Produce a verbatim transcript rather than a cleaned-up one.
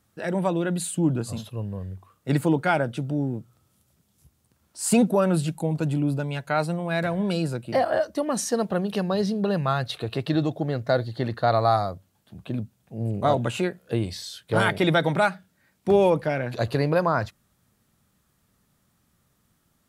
era um valor absurdo, assim. Astronômico. Ele falou, cara, tipo, cinco anos de conta de luz da minha casa não era um mês aqui. É, é, tem uma cena pra mim que é mais emblemática, que é aquele documentário que aquele cara lá... Aquele, um, ah, o Bashir? É isso. Que é ah, um... que ele vai comprar? Pô, cara. Aquele é emblemático.